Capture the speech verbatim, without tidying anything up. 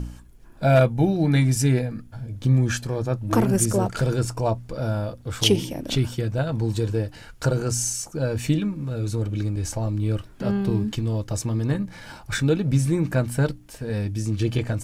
Бул негизи ким уюштуруп атат? Кыргыз клуб. Кыргыз клуб ошол Чехияда. Чехияда. Бул жерде кыргыз фильм, өзүңөр билгендей Салам Нью-Йорк аттуу кино тасма менен. Ошондой эле биздин концерт, биздин жеке концерт